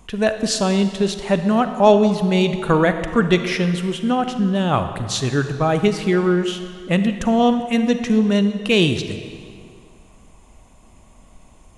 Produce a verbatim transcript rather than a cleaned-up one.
To that the scientist had not always made correct predictions was not now considered by his hearers, and Tom and the two men gazed at him.